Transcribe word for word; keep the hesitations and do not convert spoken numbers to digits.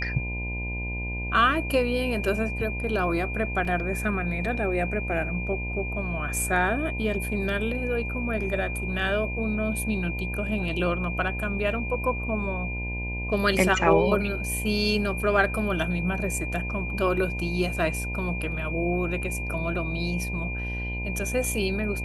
Ah, qué bien, entonces creo que la voy a preparar de esa manera, la voy a preparar un poco como asada y al final le doy como el gratinado unos minuticos en el horno para cambiar un poco como, como el El sabor, sabor. ¿no? Sí, no probar como las mismas recetas como todos los días, ¿sabes? Como que me aburre, que si como lo mismo. Entonces sí, me gusta.